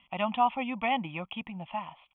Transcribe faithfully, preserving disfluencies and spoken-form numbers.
I don't offer you brandy. You're keeping the fast.